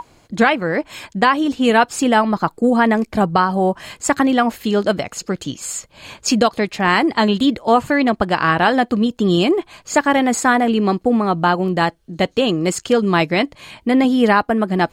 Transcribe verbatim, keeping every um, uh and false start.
driver dahil hirap silang makakuha ng trabaho sa kanilang field of expertise. Si Doctor Tran ang lead author ng pag-aaral na tumitingin sa karanasan ng limampung mga bagong dat- dating na skilled migrant na nahihirapan maghanap